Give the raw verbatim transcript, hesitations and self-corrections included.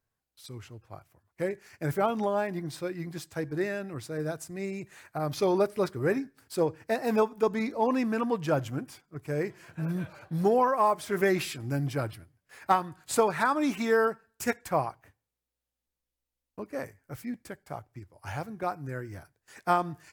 social platform. Okay, and if you're online, you can so you can just type it in or say that's me. Um, so let's let's go. Ready? So and, and there'll, there'll be only minimal judgment. Okay, M- more observation than judgment. Um, so how many here TikTok? Okay, a few TikTok people. I haven't gotten there yet. Um,